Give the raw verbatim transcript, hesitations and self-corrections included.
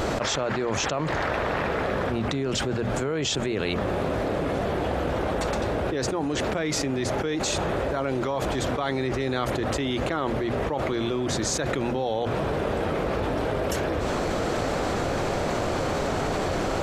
outside the off stump. He deals with it very severely. Yeah, it's not much pace in this pitch. Darren Gough just banging it in after tee. He can't be properly loose. His second ball.